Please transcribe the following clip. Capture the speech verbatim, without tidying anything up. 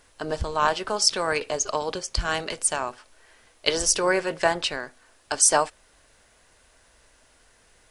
a mythological story as old as time itself. It is a story of adventure, of self